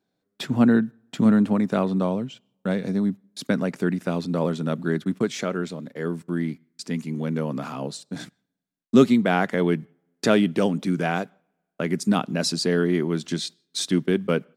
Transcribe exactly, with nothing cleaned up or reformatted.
two hundred thousand dollars, two hundred twenty thousand dollars, right? I think we spent like thirty thousand dollars in upgrades. We put shutters on every stinking window in the house. Looking back, I would tell you don't do that. Like, it's not necessary. It was just stupid, but